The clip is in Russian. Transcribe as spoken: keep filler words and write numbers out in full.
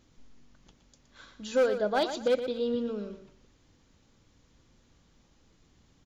Джой, давай тебя переименуем.